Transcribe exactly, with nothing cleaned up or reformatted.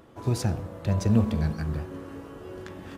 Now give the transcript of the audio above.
bosan dan jenuh dengan Anda.